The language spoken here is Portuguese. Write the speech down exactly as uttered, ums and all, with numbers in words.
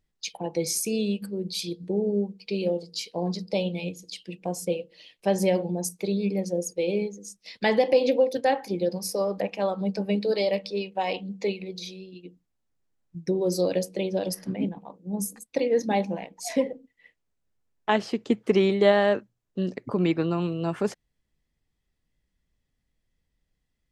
de quadriciclo, de bugre, onde, onde tem, né, esse tipo de passeio. Fazer algumas trilhas às vezes, mas depende muito da trilha. Eu não sou daquela muito aventureira que vai em trilha de duas horas, três horas também, não. Algumas trilhas mais leves. Acho que trilha hum, comigo não, não funciona.